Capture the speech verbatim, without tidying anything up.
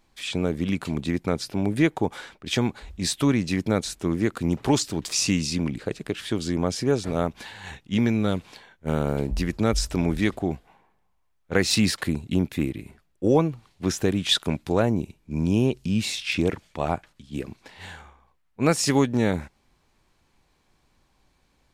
посвящена великому девятнадцатому веку, причем истории девятнадцатого века не просто вот всей Земли, хотя, конечно, все взаимосвязано, а именно э, девятнадцатому веку Российской империи. Он в историческом плане неисчерпаем. У нас сегодня